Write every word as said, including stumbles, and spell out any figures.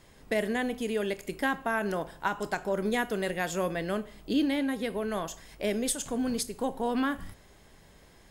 περνάνε κυριολεκτικά πάνω από τα κορμιά των εργαζόμενων είναι ένα γεγονός. Εμείς ως Κομμουνιστικό Κόμμα